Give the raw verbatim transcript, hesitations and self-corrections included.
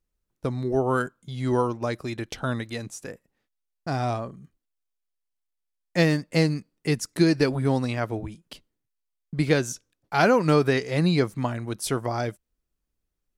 the more you are likely to turn against it. Um, and and it's good that we only have a week, because I don't know that any of mine would survive